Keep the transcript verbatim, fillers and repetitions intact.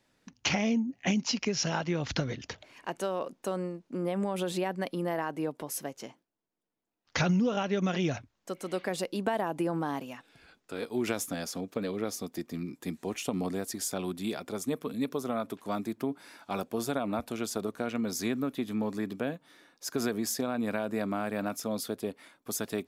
Kein einziges Radio auf der Welt. A to, to nemôže žiadne iné rádio po svete? Kann nur Radio Maria. Toto dokáže iba Rádio Mária. To je úžasné, ja som úplne úžasnutý tým, tým počtom modliacich sa ľudí a teraz nepo, nepozerám na tú kvantitu, ale pozerám na to, že sa dokážeme zjednotiť v modlitbe skrze vysielanie Rádia Mária na celom svete, v podstate aj